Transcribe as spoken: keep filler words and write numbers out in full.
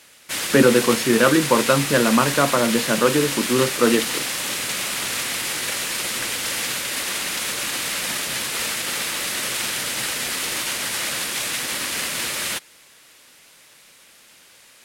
pero de considerable importancia en la marca para el desarrollo de futuros proyectos.